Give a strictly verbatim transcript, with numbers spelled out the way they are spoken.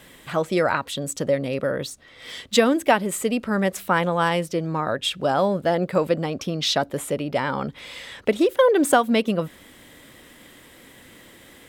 healthier options to their neighbors. Jones got his city permits finalized in March. Well, then covid nineteen shut the city down. But he found himself making a